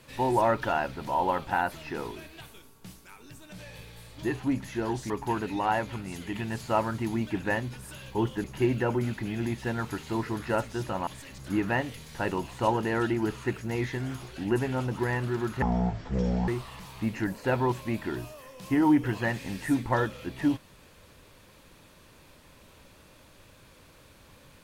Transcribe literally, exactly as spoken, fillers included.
Full archives of all our past shows. This week's show recorded live from the Indigenous Sovereignty Week event hosted K W Community Center for Social Justice on the event, titled Solidarity with Six Nations, Living on the Grand River Territory, featured several speakers. Here we present in two parts the two